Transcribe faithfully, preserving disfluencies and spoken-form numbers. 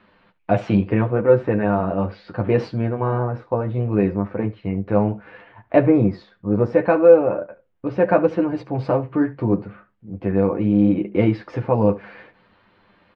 Assim, que nem eu falei pra você, né? Eu acabei assumindo uma escola de inglês, uma franquia. Então, é bem isso. Você acaba, você acaba sendo responsável por tudo, entendeu? E é isso que você falou.